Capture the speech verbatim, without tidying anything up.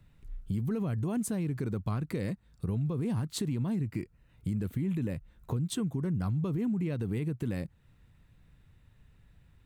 இவ்வளவு அட்வான்ஸ் ஆயிருக்கிறத பார்க்க ரொம்பவே ஆச்சரியமா இருக்கு. இந்த ஃபீல்டுல கொஞ்சம் கூட நம்பவே முடியாத வேகத்துல